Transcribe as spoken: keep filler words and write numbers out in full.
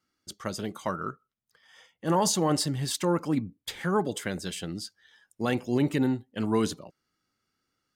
President Carter, and also on some historically terrible transitions like Lincoln and Roosevelt.